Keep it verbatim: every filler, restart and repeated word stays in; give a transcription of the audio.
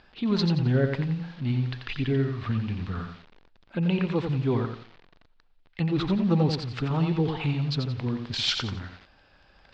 He was an American named Peter Vredenburgh, a native of New York, and was one of the most valuable hands on board the schooner.